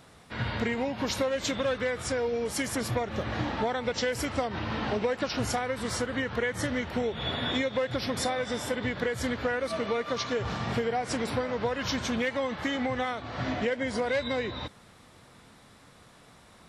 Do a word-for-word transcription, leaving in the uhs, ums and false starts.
privuku što veći broj dece u sistem sporta. Moram da čestitam Odbojkaškom savezu Srbije, predsjedniku i Odbojkaškog saveza Srbije, predsjedniku Evropske odbojkaške federacije gospodinu Boričiću i njegovom timu na jednoj izvanrednoj